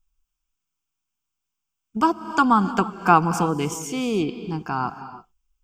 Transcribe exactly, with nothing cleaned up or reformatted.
バットマンとかもそうですし、なんか、